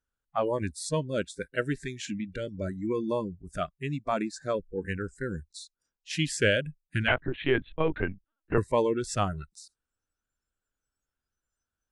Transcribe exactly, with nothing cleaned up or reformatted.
I wanted so much that everything should be done by you alone without anybody's help or interference," she said, and after she had spoken, there followed a silence.